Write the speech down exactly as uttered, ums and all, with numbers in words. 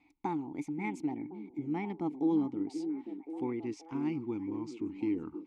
Thou is a man's matter, and mine above all others. For it is I who am master here.